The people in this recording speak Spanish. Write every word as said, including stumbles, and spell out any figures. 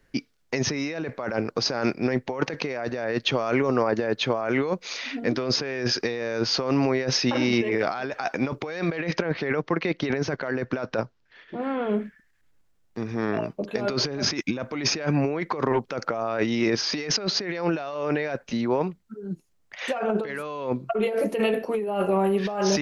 y enseguida le paran. O sea, no importa que haya hecho algo, no haya hecho algo. Ujú. Entonces, eh, son muy así, Sí. al- a- no pueden ver extranjeros porque quieren sacarle plata. Mm, Ujú. claro, Entonces, claro. sí, la policía es muy corrupta acá y es- sí, eso sería un lado negativo, Mm. Claro, entonces pero habría que tener cuidado ahí, vale. sí,